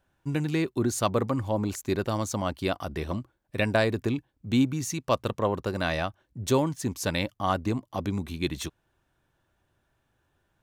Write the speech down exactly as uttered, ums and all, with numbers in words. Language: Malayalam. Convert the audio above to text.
ലണ്ടനിലെ ഒരു സബർബൻ ഹോമിൽ സ്ഥിരതാമസമാക്കിയ അദ്ദേഹം രണ്ടായിരത്തിൽ ബിബിസി പത്രപ്രവർത്തകനായ ജോൺ സിംപ്സണെ ആദ്യം അഭിമുഖീകരിച്ചു.